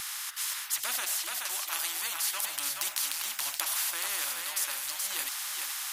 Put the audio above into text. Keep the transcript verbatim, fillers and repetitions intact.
C'est pas facile pour arriver à une sorte d'équilibre parfait dans sa vie.